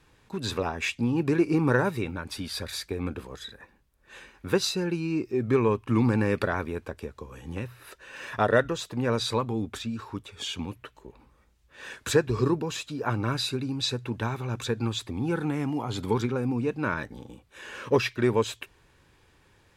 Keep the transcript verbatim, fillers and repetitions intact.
Kud zvláštní byly i mravy na císařském dvoře. Veselí bylo tlumené právě tak jako hněv a radost měla slabou příchuť smutku. Před hrubostí a násilím se tu dávala přednost mírnému a zdvořilému jednání. Ošklivost